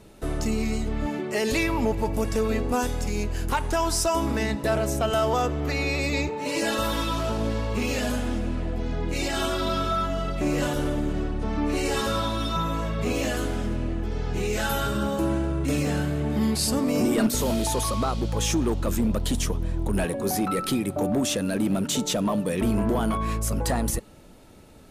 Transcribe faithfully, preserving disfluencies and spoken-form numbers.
Elimu popote uipati, hata usome darasa la wapi. Yeah, yeah, yeah, yeah, yeah, yeah, yeah, yeah. Msomi ni ya msomi, so sababu po shule ukavimba kichwa. Kuna le kuzidi akili kwa busha na lima mchicha, mambo ya elimu bwana. Sometimes